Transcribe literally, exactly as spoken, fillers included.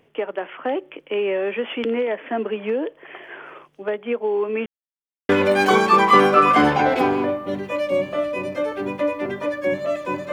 Gerda Freck et euh, je suis née à Saint-Brieuc, on va dire au milieu.